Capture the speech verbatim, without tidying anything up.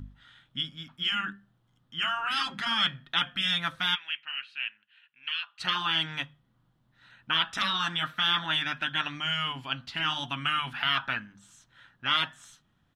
You, you, you're, you're real good at being a family person. Not telling, not telling your family that they're gonna move until the move happens. That's,